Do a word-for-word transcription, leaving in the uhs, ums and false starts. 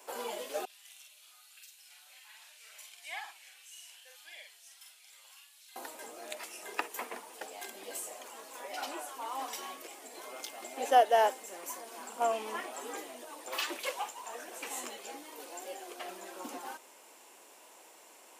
He's at that home.